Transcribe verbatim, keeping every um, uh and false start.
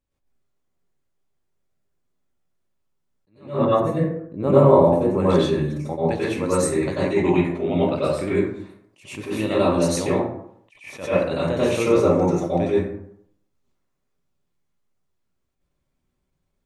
Non, mais en fait non, non, en fait, moi, j'ai en fait, tu vois, c'est catégorique pour moi parce que tu peux finir la relation, tu peux faire un tas de choses avant de tromper.